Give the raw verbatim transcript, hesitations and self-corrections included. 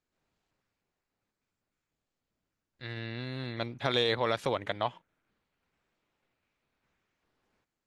อืมมันทะเลคนละส่วนกันเนาะ